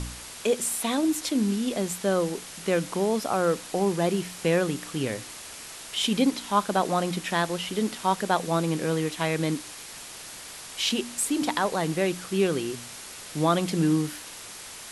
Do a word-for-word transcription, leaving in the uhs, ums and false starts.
It sounds to me as though their goals are already fairly clear. She didn't talk about wanting to travel. She didn't talk about wanting an early retirement. She seemed to outline very clearly wanting to move